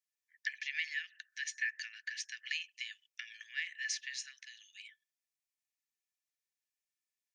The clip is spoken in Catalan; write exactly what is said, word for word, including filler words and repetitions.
En primer lloc, destaca la que establí Déu amb Noè després del diluvi.